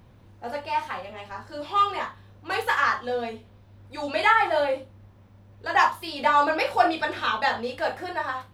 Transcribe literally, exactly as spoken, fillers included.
เราจะแก้ไขยังไงคะคือห้องเนี่ยไม่สะอาดเลยอยู่ไม่ได้เลยระดับสี่ดาวมันไม่ควรมีปัญหาแบบนี้เกิดขึ้นนะคะ